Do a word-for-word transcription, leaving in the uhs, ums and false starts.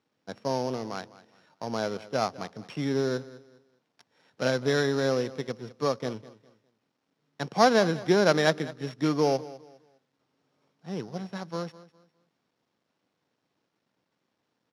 my phone or my all my other stuff, my computer. But I very rarely pick up this book, and and part of that is good. I mean, I could just Google, hey, what is that verse?